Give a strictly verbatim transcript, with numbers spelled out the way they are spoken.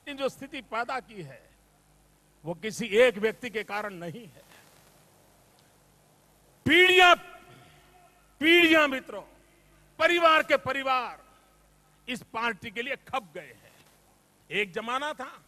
ने जो स्थिति पैदा की है वो किसी एक व्यक्ति के कारण नहीं है। पीढ़ियां पीढ़ियां मित्रों, परिवार के परिवार इस पार्टी के लिए खप गए हैं। एक जमाना था